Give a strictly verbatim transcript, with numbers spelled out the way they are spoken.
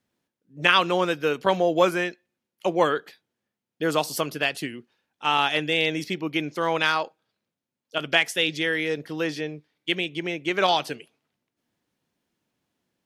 now knowing that the promo wasn't a work, there's also something to that too. Uh, and then these people getting thrown out of the backstage area and Collision. Give me, give me, give it all to me.